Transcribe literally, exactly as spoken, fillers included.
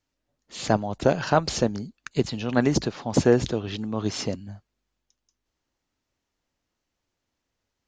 Samantha Ramsamy est une journaliste française d'origine mauricienne.